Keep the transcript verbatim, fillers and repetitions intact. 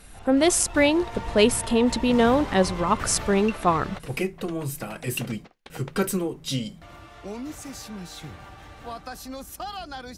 From this spring, the place came to be known as Rock Spring Farm. ポケットモンスター エスブイ 復活の G。お見せしましょう。私のさらなる